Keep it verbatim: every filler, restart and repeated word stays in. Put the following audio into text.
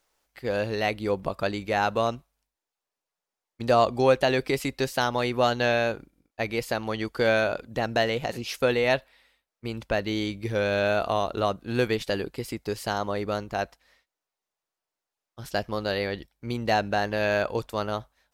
legjobbak a ligában. Mind a gólt előkészítő számaiban ö, egészen mondjuk ö, Dembeléhez is fölér, mint pedig ö, a lab, lövést előkészítő számaiban, tehát azt lehet mondani, hogy mindenben ö, ott van a